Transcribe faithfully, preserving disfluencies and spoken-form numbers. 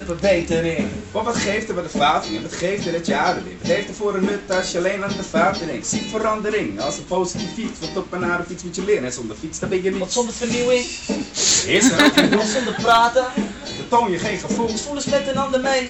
verbetering. Want wat geeft er bij de verwatering en wat geeft er dat je aarde weer? Wat heeft er voor een nut als je alleen aan de vaart denkt? Zie verandering als een positieve fiets, want op een aarde fiets moet je leren. En zonder fiets dan ben je niet. Wat zonder vernieuwing? Is er ook niet. Zonder praten? Dan toon je geen gevoel. Voel eens met een ander mee.